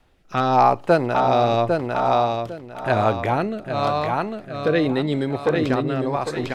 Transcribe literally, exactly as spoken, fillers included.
A ten, a ten, a ten a gun, a gun, který není mimochodem žádná nová složka,